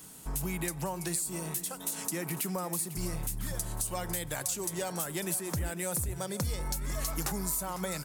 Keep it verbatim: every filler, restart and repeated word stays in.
We did run this year. Yeah, you chuma was a beer. Swag net that show yama. Yenny say, Bian, you say, Mammy, yeah. You couldn't saw man.